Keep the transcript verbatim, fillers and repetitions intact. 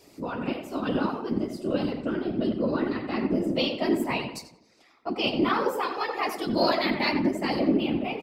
bond, right? So along with this two electron, it will go and attack this vacant site. Okay, now someone has to go and attack this aluminium, right?